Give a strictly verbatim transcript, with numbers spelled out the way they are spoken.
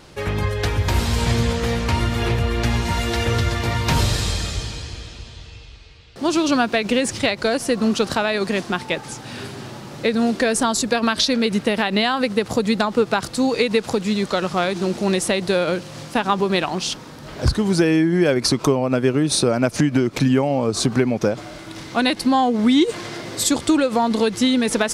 Bonjour, je m'appelle Grace Kriakos et donc je travaille au Great Market. Et donc c'est un supermarché méditerranéen avec des produits d'un peu partout et des produits du Colruyt, donc on essaye de faire un beau mélange. Est-ce que vous avez eu avec ce coronavirus un afflux de clients supplémentaires? Honnêtement oui, surtout le vendredi, mais c'est parce